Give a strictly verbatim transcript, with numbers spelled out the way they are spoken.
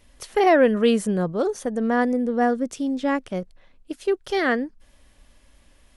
"It's fair and reasonable," said the man in the velveteen jacket. "If you can."